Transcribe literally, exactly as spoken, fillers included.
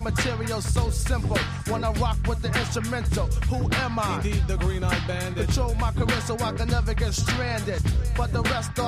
Material so simple. When I rock with the instrumental, who am I? Indeed, the Green Eyed Bandit. Control my career so I can never get stranded. But the rest are